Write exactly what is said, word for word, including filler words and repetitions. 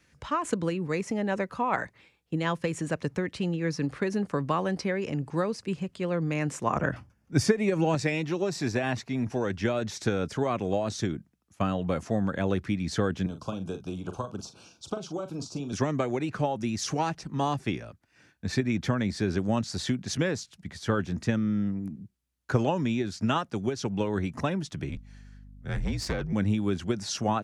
possibly racing another car. He now faces up to thirteen years in prison for voluntary and gross vehicular manslaughter. The city of Los Angeles is asking for a judge to throw out a lawsuit filed by a former L A P D sergeant who claimed that the department's special weapons team is run by what he called the SWAT mafia. The city attorney says it wants the suit dismissed because Sergeant Tim Colomi is not the whistleblower he claims to be. Uh, he said when he was with SWAT